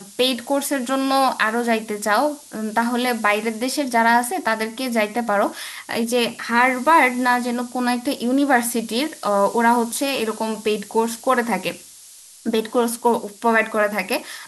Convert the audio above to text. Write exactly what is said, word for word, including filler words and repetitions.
Paid কোর্সের জন্য আরো যাইতে চাও, উম, তাহলে বাইরের দেশের যারা আছে তাদেরকে যাইতে পারো। এই যে হার্ভার্ড না যেন কোনো একটা ইউনিভার্সিটির, ওরা হচ্ছে এরকম পেইড কোর্স করে থাকে, পেইড কোর্স প্রোভাইড করে থাকে।